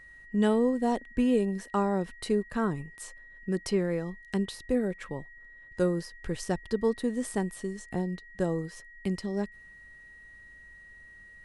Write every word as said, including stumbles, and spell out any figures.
Know that beings are of two kinds, material and spiritual, those perceptible to the senses and those intellectual.